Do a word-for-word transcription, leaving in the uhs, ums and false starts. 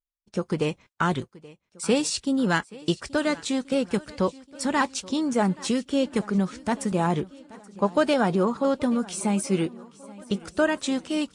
局である。正式にはイクトラ中継局と空知金山中継局のふたつである。ここでは両方とも記載する。イクトラ中継